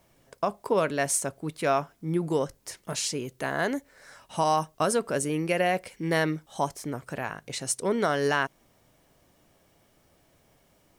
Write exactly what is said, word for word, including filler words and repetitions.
Akkor lesz a kutya nyugodt a sétán, ha azok az ingerek nem hatnak rá, és ezt onnan lát.